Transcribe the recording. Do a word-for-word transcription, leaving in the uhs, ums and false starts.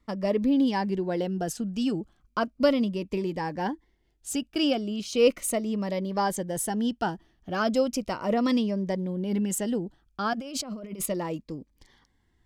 ಗರ್ಭಿಣಿಯಾಗಿರುವಳೆಂಬ ಸುದ್ದಿಯು ಅಕ್ಬರನಿಗೆ ತಿಳಿದಾಗ, ಸಿಕ್ರಿಯಲ್ಲಿ ಶೇಖ್ ಸಲೀಮರ ನಿವಾಸದ ಸಮೀಪ ರಾಜೋಚಿತ ಅರಮನೆಯೊಂದನ್ನು ನಿರ್ಮಿಸಲು ಆದೇಶ ಹೊರಡಿಸಲಾಯಿತು.